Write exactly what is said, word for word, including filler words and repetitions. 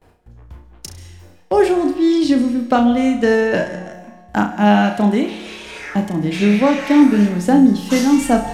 Aujourd'hui, je vais vous parler de... Ah, ah, attendez, attendez, je vois qu'un de nos amis félins s'approche.